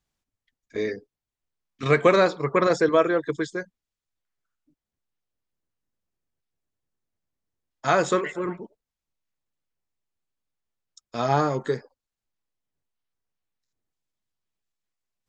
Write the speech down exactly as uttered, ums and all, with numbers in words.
Eh, ¿recuerdas, recuerdas el barrio al que fuiste? Ah, solo fueron. Ah, ok.